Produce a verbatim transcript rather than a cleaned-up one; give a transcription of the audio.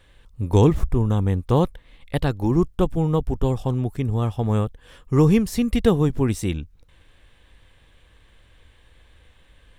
Golf টুৰ্ণামেণ্টত এটা গুৰুত্বপূৰ্ণ পুটৰ সন্মুখীন হোৱাৰ সময়ত ৰহিম চিন্তিত হৈ পৰিছিল।